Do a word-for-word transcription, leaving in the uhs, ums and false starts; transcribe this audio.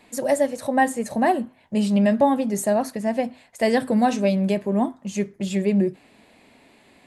Ouais, ça fait trop mal, c'est trop mal, mais je n'ai même pas envie de savoir ce que ça fait. C'est-à-dire que moi, je vois une guêpe au loin, je, je vais me